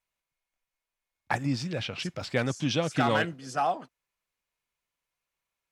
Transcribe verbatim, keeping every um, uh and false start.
Allez-y la chercher parce qu'il y en a plusieurs c'est qui l'ont... C'est quand même bizarre.